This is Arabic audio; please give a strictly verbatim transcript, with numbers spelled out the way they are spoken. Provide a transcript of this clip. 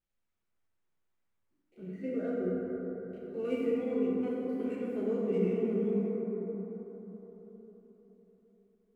طب ده حلو قوي. كويس ان هما بيتنقوا اصلا، مش نقابات، مش بيشيلوا منهم.